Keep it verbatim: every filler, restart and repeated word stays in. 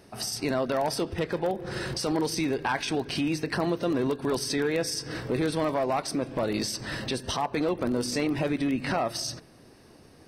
You know, they're also pickable. Someone will see the actual keys that come with them. They look real serious. But here's one of our locksmith buddies just popping open those same heavy-duty cuffs.